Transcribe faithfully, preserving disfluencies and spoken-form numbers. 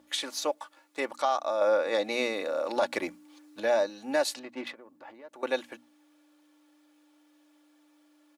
كشي السوق تيبقى آه يعني آه الله كريم، لا الناس اللي تيشريو الضحيات ولا الفل